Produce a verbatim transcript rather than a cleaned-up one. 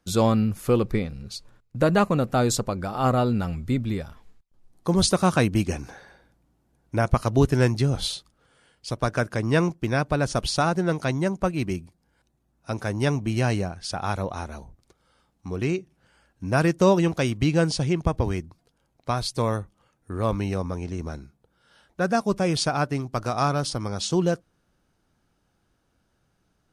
Luzon, Philippines. Dadako na tayo sa pag-aaral ng Biblia. Kumusta ka, kaibigan? Napakabuti ng Diyos, sapagkat Kanyang pinapalasap sa atin ang Kanyang pag-ibig, ang Kanyang biyaya sa araw-araw. Muli, narito ang iyong kaibigan sa Himpapawid, Pastor Romeo Mangiliman. Dadako tayo sa ating pag-aaral sa mga sulat